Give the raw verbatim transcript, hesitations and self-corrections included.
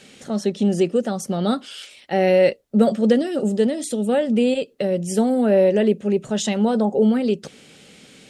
ceux qui nous écoutent en ce moment. Euh, bon, pour donner, vous donner un survol des, euh, disons, euh, là, les, pour les prochains mois, donc au moins les